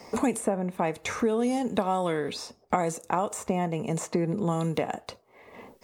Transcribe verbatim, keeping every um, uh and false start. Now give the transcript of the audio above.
one point seven five trillion dollars is outstanding in student loan debt.